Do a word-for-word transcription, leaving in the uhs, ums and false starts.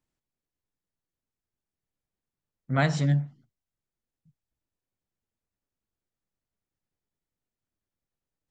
Imagina.